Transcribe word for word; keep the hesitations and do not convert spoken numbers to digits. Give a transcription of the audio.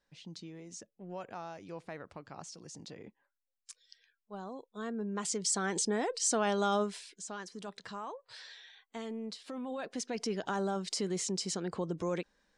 Question to you is, what are your favourite podcasts to listen to? Well, I'm a massive science nerd, so I love Science with Doctor Karl. And from a work perspective, I love to listen to something called The Broad